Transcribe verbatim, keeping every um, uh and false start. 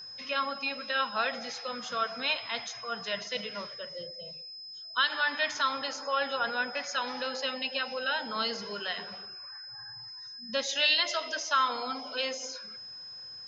क्या होती है बेटा? हर्ट, जिसको हम शॉर्ट में एच और जेड से डिनोट कर देते हैं। अनवांटेड साउंड इज कॉल्ड, जो अनवांटेड साउंड है उसे हमने क्या बोला? नॉइज बोला है। The shrillness of the sound is